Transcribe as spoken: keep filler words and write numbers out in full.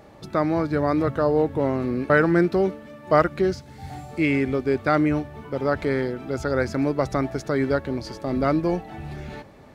Estamos llevando a cabo con Environmental, Parques y los de Tamio, ¿verdad? Que les agradecemos bastante esta ayuda que nos están dando.